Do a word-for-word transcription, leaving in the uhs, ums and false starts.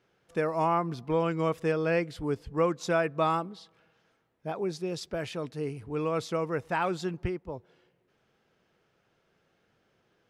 their arms, blowing off their legs with roadside bombs. That was their specialty. We lost over a thousand people.